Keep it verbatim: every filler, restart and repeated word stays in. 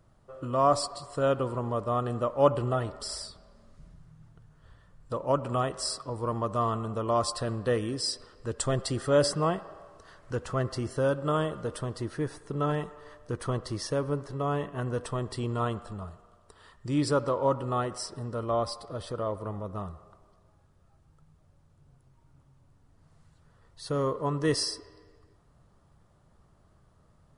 last third of Ramadan in the odd nights. The odd nights of Ramadan in the last ten days, the twenty-first night, the twenty-third night, the twenty-fifth night, the twenty-seventh night, and the twenty-ninth night. These are the odd nights in the last Ashra of Ramadan. So on this